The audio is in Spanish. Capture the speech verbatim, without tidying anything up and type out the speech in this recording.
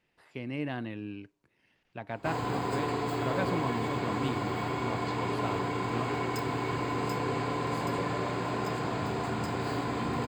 generan el, la catástrofe, pero acá somos nosotros mismos los responsables, ¿no?